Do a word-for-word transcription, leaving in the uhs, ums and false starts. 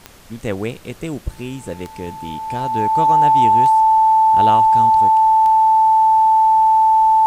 l'Outaouais était aux prises avec des cas de coronavirus, alors qu'entre